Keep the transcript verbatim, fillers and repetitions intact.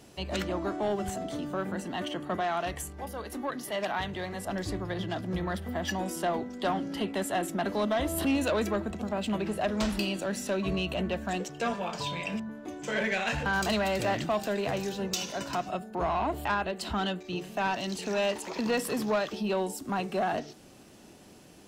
Make a yogurt bowl with some kefir for some extra probiotics. Also, it's important to say that I'm doing this under supervision of numerous professionals, so don't take this as medical advice. Please always work with a professional because everyone's needs are so unique and different. Don't wash me. Swear to God. Um, anyways, at twelve thirty, I usually make a cup of broth, add a ton of beef fat into it. This is what heals my gut.